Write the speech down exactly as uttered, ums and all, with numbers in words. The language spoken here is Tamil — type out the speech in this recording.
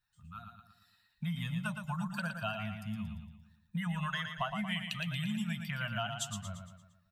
சொன்னா, நீ எந்த கொடுக்கிற காரியத்தையும் நீ உன்னுடைய பதிவேட்டுல எழுதி வைக்க வேண்டாம்னு சொல்ற.